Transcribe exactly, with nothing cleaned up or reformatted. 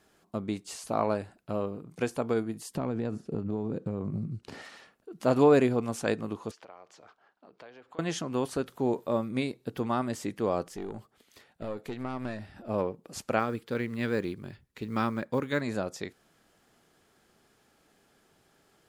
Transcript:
byť stále, prestávajú byť stále viac dôver, tá dôveryhodnosť sa jednoducho stráca. Takže v konečnom dôsledku my tu máme situáciu, keď máme správy, ktorým neveríme, keď máme organizácie,